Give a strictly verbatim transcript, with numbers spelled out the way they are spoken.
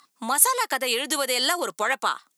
மசாலா கதை எழுதுவதெல்லாம் ஒரு பொழப்பா?